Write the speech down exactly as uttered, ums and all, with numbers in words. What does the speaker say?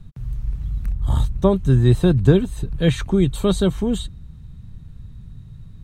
Xeṭṭant di taddart acku yeṭṭef-as afus.